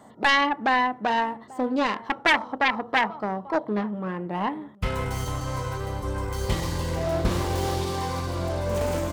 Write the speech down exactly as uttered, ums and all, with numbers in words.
ba ba ba sonya hapa hapa hapa ko kok nang mandra